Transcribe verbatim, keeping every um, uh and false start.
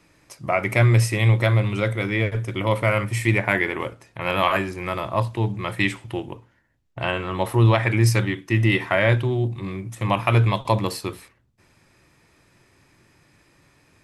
بعد كم السنين وكم المذاكرة ديت اللي هو فعلا مفيش في ايدي حاجة دلوقتي. انا لو عايز ان انا اخطب مفيش خطوبة. يعني المفروض واحد لسه بيبتدي حياته م، في مرحلة ما قبل الصفر.